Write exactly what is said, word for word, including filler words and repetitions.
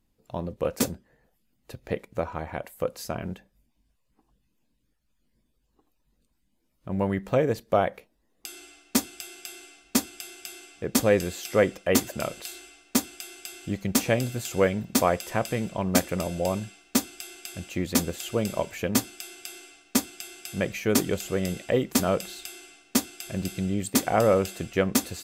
on the button to pick the hi-hat foot sound. And when we play this back, it plays as straight eighth notes. You can change the swing by tapping on metronome one and choosing the swing option. Make sure that you're swinging eighth notes, and you can use the arrows to jump to